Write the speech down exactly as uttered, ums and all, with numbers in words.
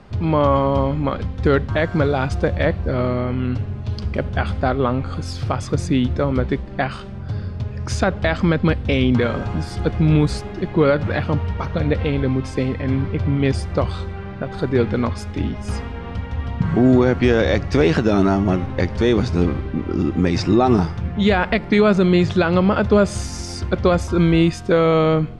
Maar mijn third act, mijn laatste act, um, ik heb echt daar lang vastgezeten omdat ik echt, ik zat echt met mijn einde. Dus het moest, ik wil dat het echt een pakkende einde moet zijn en ik mis toch dat gedeelte nog steeds. Hoe heb je act twee gedaan dan? Want act twee was de meest lange. Ja, act twee was de meest lange, maar het was, het was de meest... Uh,